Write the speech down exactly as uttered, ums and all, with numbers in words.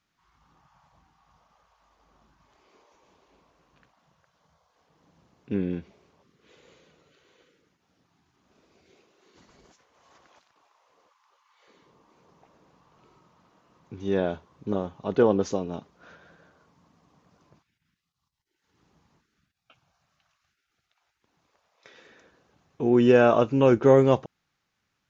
Mm. Yeah, no, I do understand that. Oh yeah, I don't know. Growing up,